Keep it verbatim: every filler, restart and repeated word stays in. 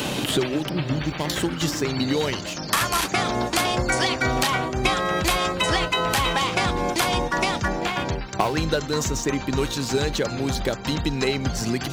Seu outro vídeo passou de cem milhões. Além da dança ser hipnotizante, a música Pimp Named Slick